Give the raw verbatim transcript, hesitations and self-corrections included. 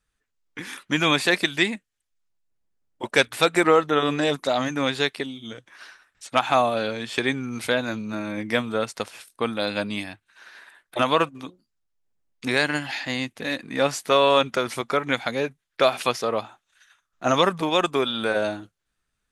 ميدو مشاكل دي. وكانت فاكر برضه الاغنيه بتاع ميدو مشاكل. صراحه شيرين فعلا جامده يا اسطى في كل اغانيها. انا برضه جرحي تاني يا اسطى، انت بتفكرني بحاجات تحفه صراحه. انا برضه برضه